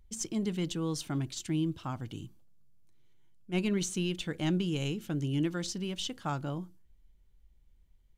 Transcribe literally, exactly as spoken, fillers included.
individuals from extreme poverty. Megan received her M B A from the University of Chicago